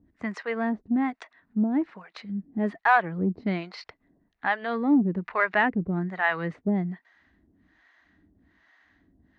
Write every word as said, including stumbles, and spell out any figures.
Since we last met, my fortune has utterly changed. I'm no longer the poor vagabond that I was then.